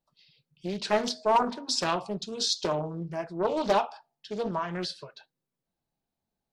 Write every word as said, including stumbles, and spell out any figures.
He transformed himself into a stone that rolled up to the miner's foot.